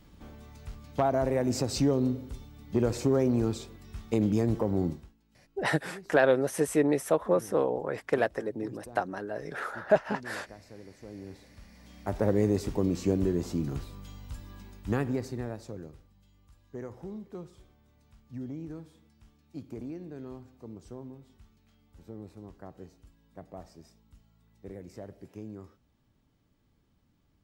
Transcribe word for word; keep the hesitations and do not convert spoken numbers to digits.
para realización de los sueños en bien común. Claro, no sé si en mis ojos o es que la tele misma está mala, digo. A través de su comisión de vecinos. Nadie hace nada solo, pero juntos y unidos y queriéndonos como somos, nosotros somos capaces de realizar pequeños